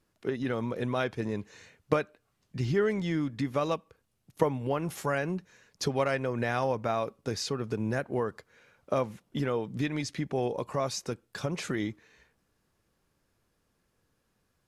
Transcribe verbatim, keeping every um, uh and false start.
you know, in my opinion. But hearing you develop from one friend to what I know now about the sort of the network of, you know, Vietnamese people across the country,